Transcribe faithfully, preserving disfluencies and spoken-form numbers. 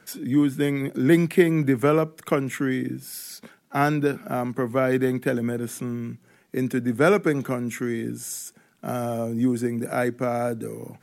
using linking developed countries and um, providing telemedicine into developing countries uh, using the iPad or